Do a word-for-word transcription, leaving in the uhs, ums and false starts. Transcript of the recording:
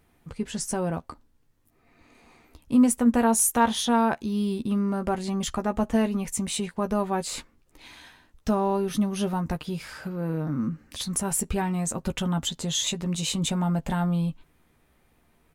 póki przez cały rok. Im jestem teraz starsza i im bardziej mi szkoda baterii, nie chcę mi się ich ładować, to już nie używam takich, zresztą cała sypialnia jest otoczona przecież siedemdziesięcioma metrami